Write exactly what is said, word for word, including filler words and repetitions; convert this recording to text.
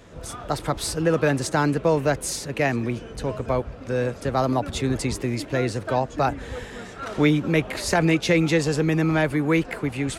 That's perhaps a little bit understandable. That, again, we talk about the development opportunities that these players have got, but we make seven, eight changes as a minimum every week. We've used